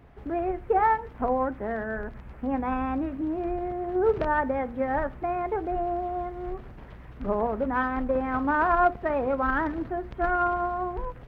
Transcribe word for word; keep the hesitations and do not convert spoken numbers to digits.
With young Porter, him and his new bride have just entered in. Golden wine, dim, I'll say wine so strong.